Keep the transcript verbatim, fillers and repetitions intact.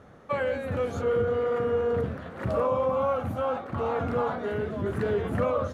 Jesteśmy, to ostatnia,